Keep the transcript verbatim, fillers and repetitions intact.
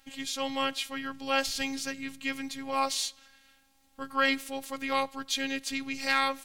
Thank you so much for your blessings that you've given to us. We're grateful for the opportunity we have